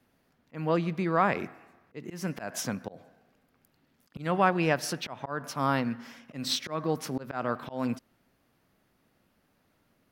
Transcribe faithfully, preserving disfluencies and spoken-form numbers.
And well, you'd be right. It isn't that simple. You know why we have such a hard time and struggle to live out our calling